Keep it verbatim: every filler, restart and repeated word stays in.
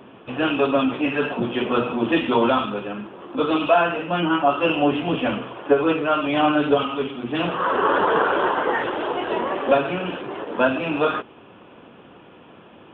إذن بقم إذا كوجبت كوجب جولان بدم بقم بعد من هم أخر مش مشم تبغى ميانة دوام كش كشنا لكن لكن وقت